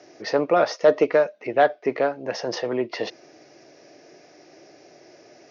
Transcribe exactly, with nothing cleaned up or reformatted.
Exemple: estètica, didàctica, de sensibilització.